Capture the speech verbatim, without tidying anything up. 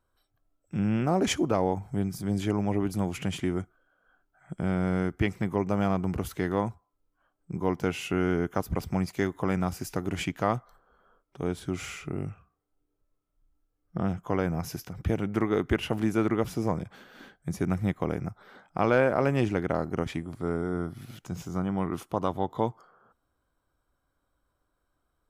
No ale się udało, więc, więc Zielu może być znowu szczęśliwy. Piękny gol Damiana Dąbrowskiego. Gol też Kacpra Smolińskiego, kolejna asysta Grosika. To jest już e, kolejna asysta. Pier, druga, pierwsza w lidze, druga w sezonie. Więc jednak nie kolejna. Ale, ale nieźle gra Grosik w, w tym sezonie. Może wpada w oko.